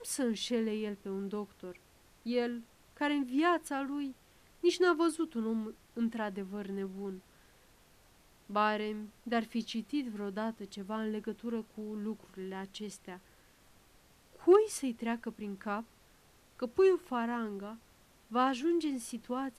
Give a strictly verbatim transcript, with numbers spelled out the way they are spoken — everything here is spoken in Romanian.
să înșele el pe un doctor? El, care în viața lui nici n-a văzut un om într-adevăr nebun. Bare de-ar fi citit vreodată ceva în legătură cu lucrurile acestea. Cui să-i treacă prin cap că puiul Faranga va ajunge în situația